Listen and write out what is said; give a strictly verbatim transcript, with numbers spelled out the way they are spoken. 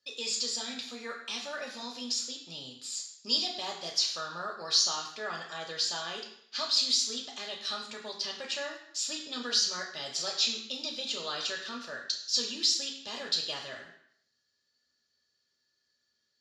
is designed for your ever-evolving sleep needs. Need a bed that's firmer or softer on either side? Helps you sleep at a comfortable temperature? Sleep Number smart beds let you individualize your comfort, so you sleep better together.